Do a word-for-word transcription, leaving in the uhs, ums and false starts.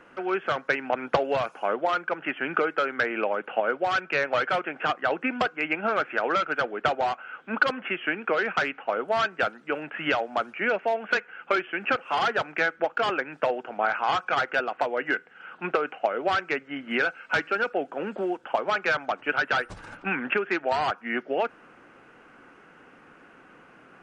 會上被問到啊，台灣今次選舉對未來台灣嘅外交政策有啲乜嘢影響嘅時候呢，佢就回答話：咁今次選舉係台灣人用自由民主嘅方式去選出下一任嘅國家領導同埋下一屆嘅立法委員。咁對台灣嘅意義呢，係進一步鞏固台灣嘅民主體制。吳釗燮話：如果